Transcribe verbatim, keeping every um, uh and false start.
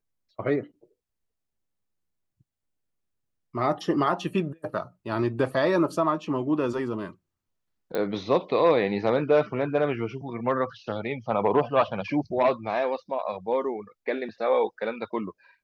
صحيح. ما عادش ما عادش فيه الدافع، يعني الدافعيه نفسها ما عادش موجوده زي زمان. آه، بالظبط. اه يعني زمان ده فلان ده انا مش بشوفه غير مره في الشهرين، فانا بروح له عشان اشوفه واقعد معاه واسمع اخباره ونتكلم سوا والكلام ده كله.